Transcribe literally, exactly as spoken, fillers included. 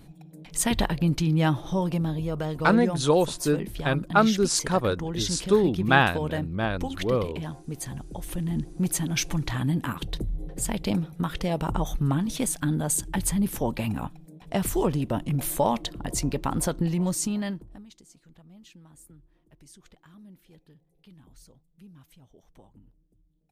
Unexhausted and undiscovered is still man and man's world. Er mit seiner offenen, mit seiner spontanen Art. Seitdem machte er aber auch manches anders als seine Vorgänger. Er fuhr lieber im Ford als in gepanzerten Limousinen. Er mischte sich unter Menschenmassen. Er besuchte Armenviertel genauso wie Mafia-Hochburgen.